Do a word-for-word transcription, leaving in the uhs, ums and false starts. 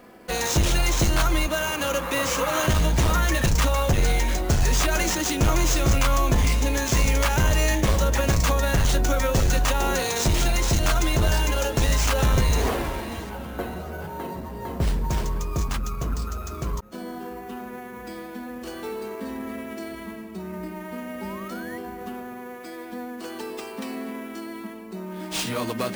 She said she love me, but I know the bitch rolling up a pint of the codeine. And shawty said she know me, she don't know me. Limousine riding, pulled up in a Corvette, that's the perfect with the dying. She said she love me, but I know the bitch lying. She all about